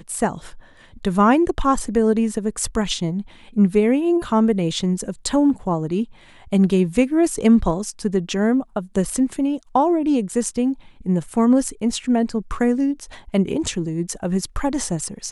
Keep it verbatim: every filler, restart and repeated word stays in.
itself, divine the possibilities of expression in varying combinations of tone quality, and gave vigorous impulse to the germ of the symphony already existing in the formless instrumental preludes and interludes of his predecessors.